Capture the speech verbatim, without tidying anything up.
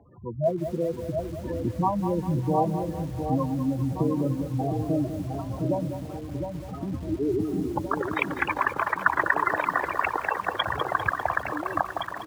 Voorbij betreft, de samenwerkingsband, die nog met een speler volgt. Bedankt, bedankt.